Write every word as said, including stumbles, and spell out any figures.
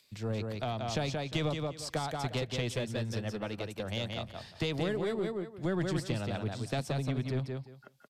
Drake. Drake. Um, um, should, I, should I give up, give up Scott, Scott to get, to get Chase Edmonds, Edmonds and everybody gets their handcuff? Dave, where, where, where, where, where would you stand on that? Would you, is that something you would do?